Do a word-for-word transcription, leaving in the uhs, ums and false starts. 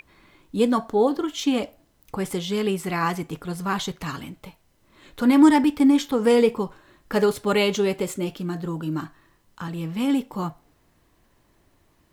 jedno područje koje se želi izraziti kroz vaše talente. To ne mora biti nešto veliko kada uspoređujete s nekima drugima, ali je veliko